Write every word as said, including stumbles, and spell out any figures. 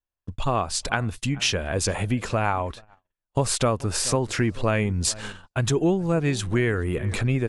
the past and the future as a heavy cloud, hostile to sultry plains, and to all that is weary and can neither